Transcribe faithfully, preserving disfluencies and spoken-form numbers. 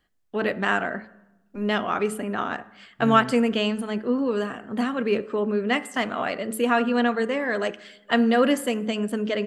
would it matter? No, obviously not. I'm mm. watching the games. I'm like, ooh, that, that would be a cool move next time. Oh, I didn't see how he went over there. Like, I'm noticing things. I'm getting